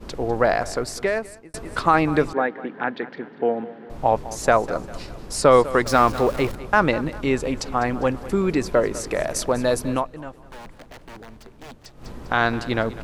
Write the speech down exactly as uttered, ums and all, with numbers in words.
or rare. So scarce is kind of like the adjective form of seldom. So, for example, a famine is a time when food is very scarce, when there's not enough food for everyone to eat. And, you know,